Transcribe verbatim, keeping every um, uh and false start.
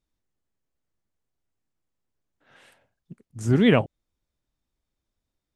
ずるいな。